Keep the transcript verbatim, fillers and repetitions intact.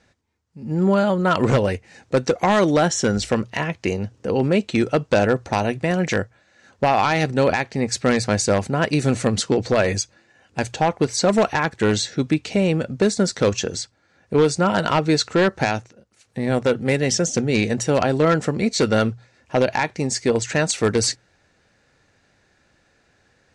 Well, not really, but there are lessons from acting that will make you a better product manager. While I have no acting experience myself, not even from school plays, I've talked with several actors who became business coaches. It was not an obvious career path, you know, that made any sense to me until I learned from each of them how their acting skills transferred to